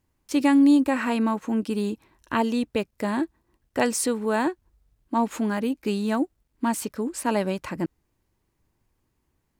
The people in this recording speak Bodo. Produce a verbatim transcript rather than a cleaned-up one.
सिगांनि गाहाय मावफुंगिरि आली पेक्का कलसवुअ'आ मावफुंआरि गैयैआव मासिखौ सालायबाय थागोन।